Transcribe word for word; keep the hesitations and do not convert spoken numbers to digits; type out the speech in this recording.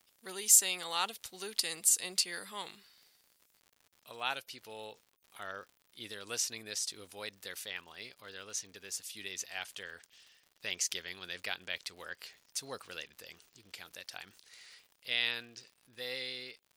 releasing a lot of pollutants into your home. A lot of people are either listening this to avoid their family, or they're listening to this a few days after Thanksgiving when they've gotten back to work. It's a work-related thing. You can count that time. And they